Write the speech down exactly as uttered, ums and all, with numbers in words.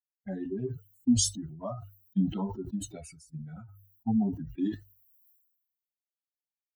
un élève, fils du roi, d'une tentative d'assassinat, commandité